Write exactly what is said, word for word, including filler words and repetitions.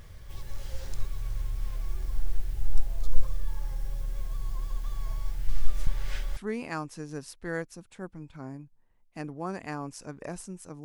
Three ounces of spirits of turpentine and one ounce of essence of